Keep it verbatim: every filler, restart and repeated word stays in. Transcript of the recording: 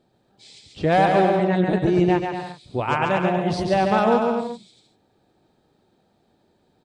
جاءوا من المدينة وأعلنوا إسلامهم